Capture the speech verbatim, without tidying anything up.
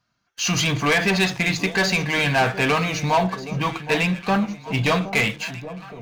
Sus influencias estilísticas incluyen a Thelonious Monk, Duke Ellington y John Cage.